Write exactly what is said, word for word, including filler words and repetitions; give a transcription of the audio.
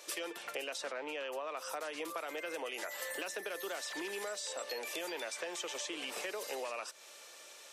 en la serranía de Guadalajara y en Parameras de Molina. Las temperaturas mínimas, atención, en ascenso, eso sí, ligero en Guadalajara.